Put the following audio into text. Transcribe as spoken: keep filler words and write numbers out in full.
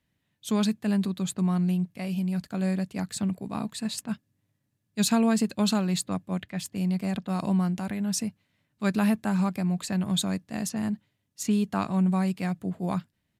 Suosittelen tutustumaan linkkeihin, jotka löydät jakson kuvauksesta. Jos haluaisit osallistua podcastiin ja kertoa oman tarinasi, voit lähettää hakemuksen osoitteeseen siitä on vaikea puhua